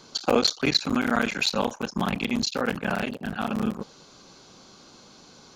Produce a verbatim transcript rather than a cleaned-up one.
Host, please familiarize yourself with my Getting Started guide and how to move